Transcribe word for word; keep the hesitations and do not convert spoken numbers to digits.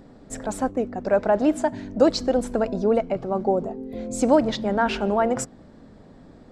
красоты, которая продлится до четырнадцатого июля этого года. Сегодняшняя наша онлайн-экскурсия